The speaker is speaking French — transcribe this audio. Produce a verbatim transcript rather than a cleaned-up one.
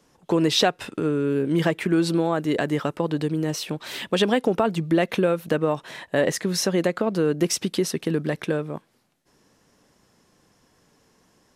qu'on échappe euh, miraculeusement à des, à des rapports de domination. Moi, j'aimerais qu'on parle du Black Love d'abord. Euh, est-ce que vous seriez d'accord de, d'expliquer ce qu'est le Black Love ?